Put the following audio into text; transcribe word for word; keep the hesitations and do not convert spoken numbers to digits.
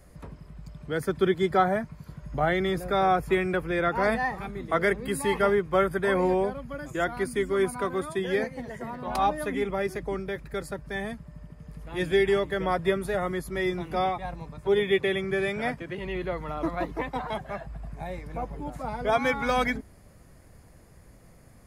वैसे तुर्की का है, भाई ने इसका सी एंड एफ ले रखा है। अगर किसी का भी बर्थडे हो या किसी को इसका कुछ चाहिए तो आप शकील भाई से कांटेक्ट कर सकते हैं। इस वीडियो के माध्यम से हम इसमें इनका पूरी डिटेलिंग दे देंगे। ब्लॉग